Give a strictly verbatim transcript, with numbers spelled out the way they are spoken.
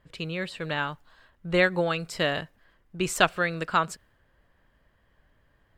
fifteen years from now, they're going to be suffering the consequences.